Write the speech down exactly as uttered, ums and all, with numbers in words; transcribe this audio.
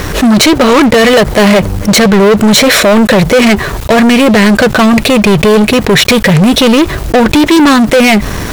मुझे बहुत डर लगता है जब लोग मुझे फोन करते हैं और मेरे बैंक अकाउंट के डिटेल की पुष्टि करने के लिए ओ टी पी मांगते हैं।